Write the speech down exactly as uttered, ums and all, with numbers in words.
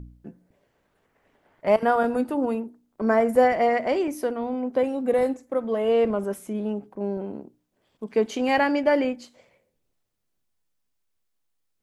É, não, é muito ruim. Mas é, é, é isso, eu não, não tenho grandes problemas, assim, com... O que eu tinha era amidalite.